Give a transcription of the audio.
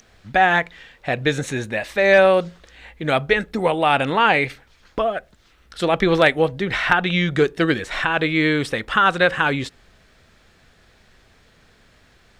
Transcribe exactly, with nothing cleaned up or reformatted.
back, had businesses that failed. You know, I've been through a lot in life, but so a lot of people's like, well, dude, how do you get through this? How do you stay positive? How you